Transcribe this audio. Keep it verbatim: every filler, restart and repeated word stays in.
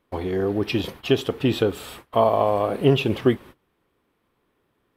here, which is just a piece of uh, inch and three